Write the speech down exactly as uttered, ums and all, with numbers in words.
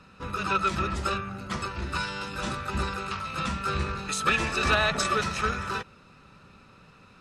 He swings his axe with truth.